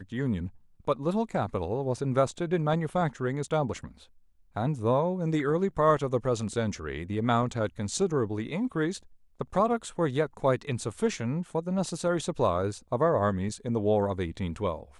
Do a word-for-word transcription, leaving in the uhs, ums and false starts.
union, but little capital was invested in manufacturing establishments, and though in the early part of the present century the amount had considerably increased, the products were yet quite insufficient for the necessary supplies of our armies in the War of eighteen twelve.